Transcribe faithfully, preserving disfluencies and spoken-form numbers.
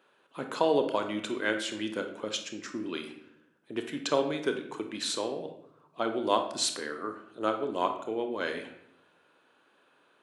I call upon you to answer me that question truly, and if you tell me that it could be so, I will not despair, and I will not go away.